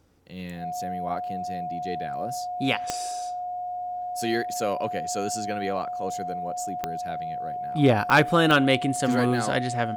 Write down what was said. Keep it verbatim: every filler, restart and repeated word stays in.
and Sammy Watkins and D J Dallas. Yes. So you're so okay. So this is going to be a lot closer than what Sleeper is having it right now. Yeah, I plan on making some moves. Right now, I just haven't